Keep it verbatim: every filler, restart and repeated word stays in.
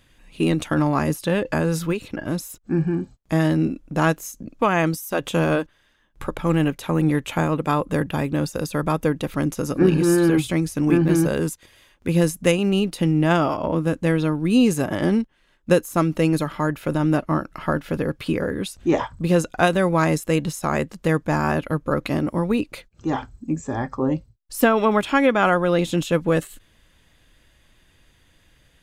He internalized it as weakness. Mm-hmm. And that's why I'm such a proponent of telling your child about their diagnosis or about their differences, at mm-hmm. least, their strengths and weaknesses, mm-hmm. because they need to know that there's a reason that some things are hard for them that aren't hard for their peers. Yeah. Because otherwise they decide that they're bad or broken or weak. Yeah, exactly. So when we're talking about our relationship with